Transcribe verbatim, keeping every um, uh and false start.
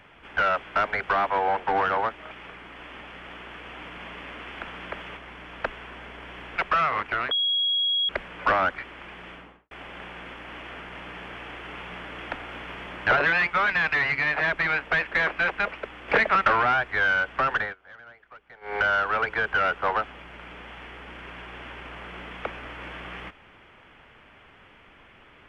Uh, Omni Bravo on board, over. Bravo, Charlie. Roger. How's everything going down there? You guys happy with spacecraft systems? Check on. Roger, affirmative. Everything's looking uh, really good to us, over.